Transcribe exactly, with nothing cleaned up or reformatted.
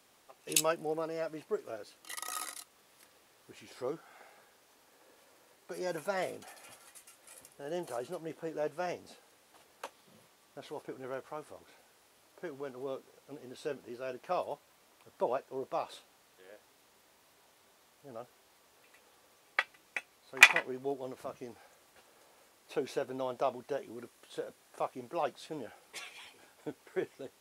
he'd make more money out of his bricklayers, which is true. But he had a van. Now in them days, not many people had vans. That's why people never had profiles. People went to work in the seventies, they had a car, a bike or a bus. Yeah. You know. So you can't really walk on a fucking two seven nine double decker with a set of fucking Blakes, can you? Really.